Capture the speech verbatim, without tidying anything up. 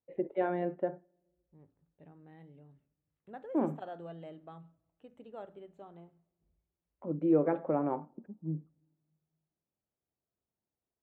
effettivamente. Mm, però meglio. Ma dove sei Mm. stata tu all'Elba? Che ti ricordi le zone? Oddio, calcola no.